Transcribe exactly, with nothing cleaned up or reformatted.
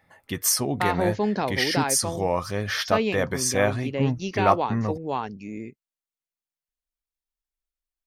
gezogen Geschützrohre statt der bisherigen glatten